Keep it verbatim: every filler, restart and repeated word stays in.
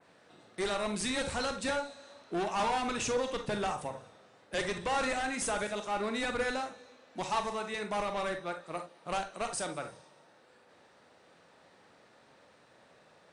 إلى رمزية حلبجة وعوامل شروط التلافر. إجباري أني سابق القانونية بريلا محافظة دين برا برا رأسا برا